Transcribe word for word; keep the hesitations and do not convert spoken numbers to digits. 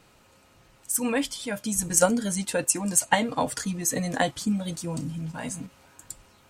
So möchte ich auf diese besondere Situation des Almauftriebes in den alpinen Regionen hinweisen.